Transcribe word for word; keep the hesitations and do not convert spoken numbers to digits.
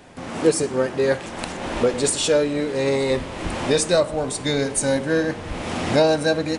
They're sitting right there. But just to show you, and this stuff works good. So if your guns ever get